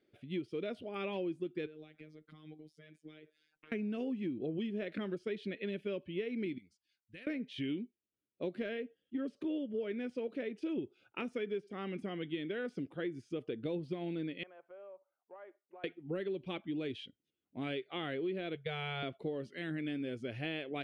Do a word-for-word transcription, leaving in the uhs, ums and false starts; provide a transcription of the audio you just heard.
for you. So that's why I'd always looked at it like as a comical sense, like, I know you, or we've had conversation at N F L P A meetings. That ain't you. Okay. You're a schoolboy, and that's okay too. I say this time and time again, there is some crazy stuff that goes on in the N F L, right? Like regular population. Like, all right, we had a guy, of course, Aaron Hernandez, that had like